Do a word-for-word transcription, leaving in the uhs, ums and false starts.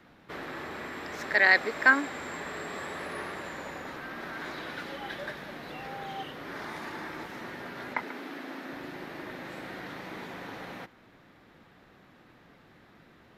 с крабиком.